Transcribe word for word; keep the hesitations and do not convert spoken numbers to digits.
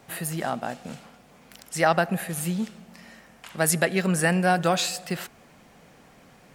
für Sie arbeiten. Sie arbeiten für Sie, weil Sie bei Ihrem Sender Dosh T V